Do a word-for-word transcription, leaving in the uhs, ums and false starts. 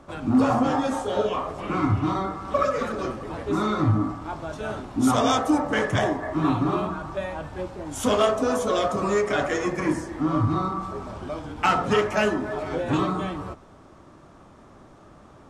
Salatu pekai. Salatu salatu ni kake Idris. Abekai.